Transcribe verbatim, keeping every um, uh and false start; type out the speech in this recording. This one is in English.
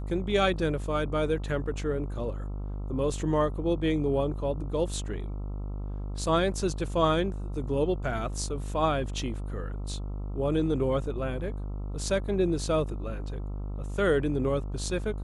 can be identified by their temperature and color, the most remarkable being the one called the Gulf Stream. Science has defined the global paths of five chief currents, one in the North Atlantic, a second in the South Atlantic, a third in the North Pacific,